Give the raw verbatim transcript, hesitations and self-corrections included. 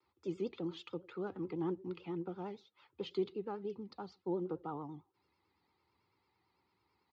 Die Siedlungsstruktur im genannten Kernbereich besteht überwiegend aus Wohnbebauung.